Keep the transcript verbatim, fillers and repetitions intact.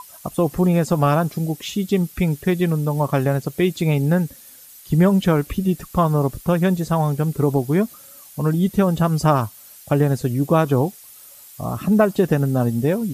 앞서 오프닝에서 말한 중국 시진핑 퇴진운동과 관련해서 베이징에 있는 김영철 피디 특파원으로부터 현지 상황 좀 들어보고요. 오늘 이태원 참사 관련해서 유가족 한 달째 되는 날인데요.